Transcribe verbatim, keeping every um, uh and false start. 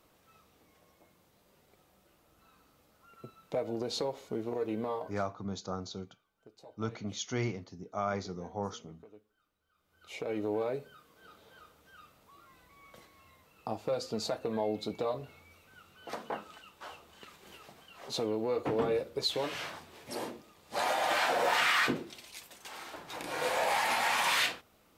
bevel this off. We've already marked. The alchemist answered, looking straight into the eyes of the horseman. Shave away. Our first and second moulds are done. So we'll work away at this one.